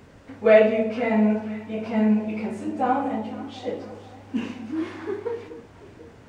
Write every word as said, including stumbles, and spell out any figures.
where you can you can you can sit down and you can shit.